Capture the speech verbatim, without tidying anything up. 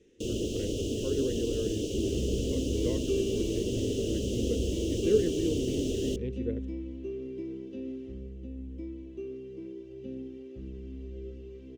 to find the heart irregularities to talk to the doctor before taking a vaccine. But is there a real mainstream anti-vax?